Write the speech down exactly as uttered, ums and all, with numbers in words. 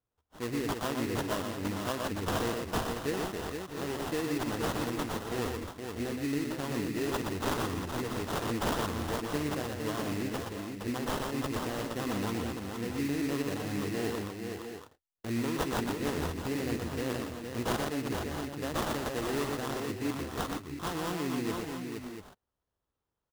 Maybe it's highly responsible, you talk to your state. This, I tell you my family before. You have to tell me this and this and this and this and this. What things I have wrong with you, you might tell me to get down a number. Maybe you know that I'm the Lord. And most of you know, him and his dad, and telling you, that's just the way down to people. How long are you with